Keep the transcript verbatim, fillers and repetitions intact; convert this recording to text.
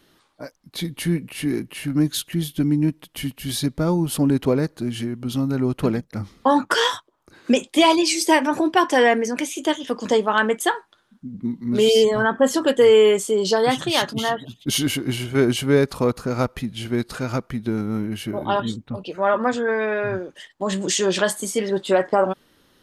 Ah, Tu, tu, tu, tu m'excuses deux minutes. Tu, tu sais pas où sont les toilettes? J'ai besoin d'aller aux toilettes là. Encore? Mais t'es allé juste avant qu'on parte à la maison. Qu'est-ce qui t'arrive? Faut qu'on t'aille voir un médecin? Mais Mais je sais on a pas. l'impression que t'es, c'est Je, gériatrie à ton âge. je- je- je vais, je vais être très rapide. Je vais être très rapide. euh, Je, Bon, alors, ok. Bon, alors moi, je, bon, je, je, je reste ici parce que tu vas te perdre.